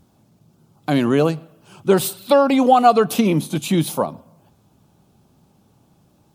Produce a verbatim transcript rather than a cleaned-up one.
I mean, really? There's thirty-one other teams to choose from.